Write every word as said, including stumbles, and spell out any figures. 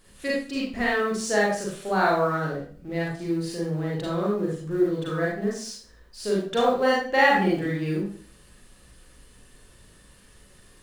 Fifty-pound sacks of flour on it, Matthewson went on with brutal directness. So don't let that hinder you.